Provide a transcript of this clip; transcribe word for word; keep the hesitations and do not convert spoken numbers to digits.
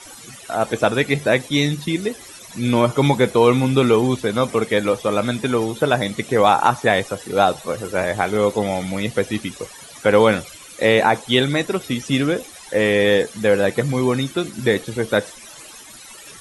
a pesar de que está aquí en Chile, no es como que todo el mundo lo use, ¿no? Porque lo, solamente lo usa la gente que va hacia esa ciudad, pues, o sea, es algo como muy específico. Pero bueno, eh, aquí el metro sí sirve, eh, de verdad que es muy bonito, de hecho se está